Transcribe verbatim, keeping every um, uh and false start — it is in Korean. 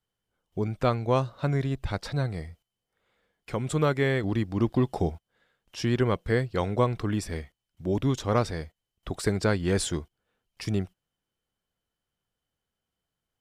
온 땅과 하늘이 다 찬양해. 겸손하게 우리 무릎 꿇고 주 이름 앞에 영광 돌리세. 모두 절하세. 독생자 예수 주님